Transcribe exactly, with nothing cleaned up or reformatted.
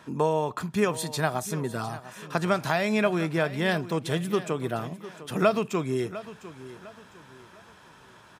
뭐 큰 피해 없이 지나갔습니다. 하지만 다행이라고 얘기하기엔 또 제주도 쪽이랑 전라도 쪽이